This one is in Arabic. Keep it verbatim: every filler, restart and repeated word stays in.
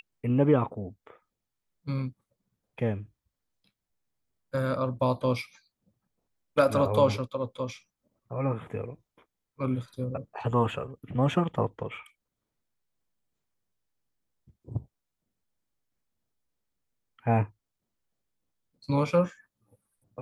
النبي يعقوب مم. كام؟ آه أربعتاشر. لا، لا هقول لك تلتاشر تلتاشر. هقول لك اختيارات. قول لي اختيارات. حداشر اتناشر تلتاشر. ها. اتناشر.